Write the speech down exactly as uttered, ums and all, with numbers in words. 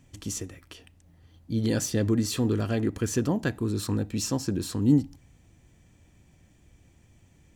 Melchisédek. Il y a ainsi abolition de la règle précédente à cause de son impuissance et de son iniquité.